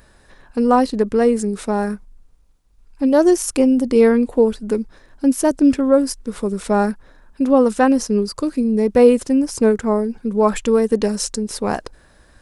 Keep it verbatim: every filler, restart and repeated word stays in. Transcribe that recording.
and lighted a blazing fire. And others skinned the deer and quartered them, and set them to roast before the fire, and while the venison was cooking they bathed in the snow-torrent and washed away the dust and sweat.